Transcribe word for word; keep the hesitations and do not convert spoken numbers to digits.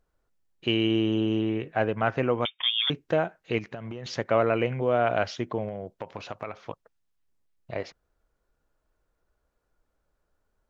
Y además de los banderistas, él también sacaba la lengua así como para posar para la foto. Es-